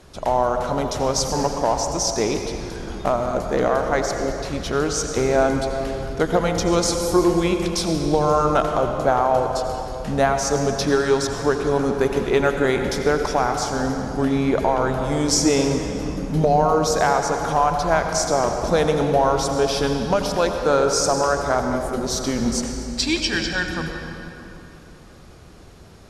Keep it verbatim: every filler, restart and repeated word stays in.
are coming to us from across the state. Uh, they are high school teachers, and they're coming to us for the week to learn about NASA materials curriculum that they can integrate into their classroom. We are using Mars as a context, uh, planning a Mars mission, much like the Summer Academy for the students. Teachers heard from